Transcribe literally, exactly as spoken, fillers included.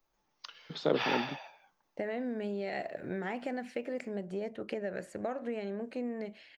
بسبب الحاجات دي. تمام، هي معاك انا في فكرة الماديات وكده، بس برضو يعني ممكن